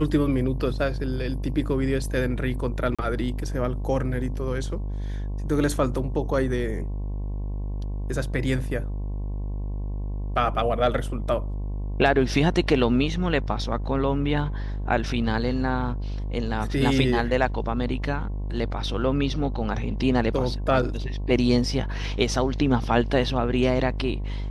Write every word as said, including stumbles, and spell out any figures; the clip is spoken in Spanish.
últimos minutos, ¿sabes? El, el típico vídeo este de Henry contra el Madrid, que se va al córner y todo eso. Siento que les faltó un poco ahí de esa experiencia para pa guardar el resultado. Claro, y fíjate que lo mismo le pasó a Colombia al final en la, en la, sí. la final de la Copa América, le pasó lo mismo con Argentina, le pasó esa experiencia, esa última falta, eso habría era que